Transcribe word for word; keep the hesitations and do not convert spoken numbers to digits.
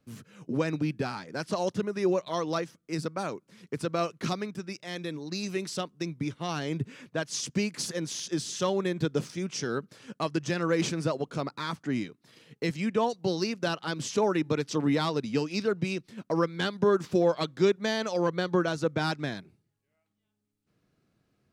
when we die. That's ultimately what our life is about. It's about coming to the end and leaving something behind that speaks and is sown into the future of the generations that will come after you. If you don't believe that, I'm sorry, but it's a reality. You'll either be remembered for a good man or remembered as a bad man.